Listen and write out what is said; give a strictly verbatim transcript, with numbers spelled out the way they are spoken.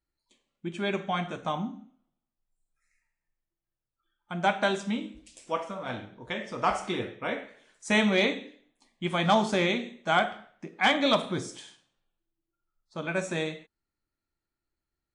which way to point the thumb, and that tells me what's the value. Okay, so that's clear, right? Same way, if I now say that the angle of twist, so let us say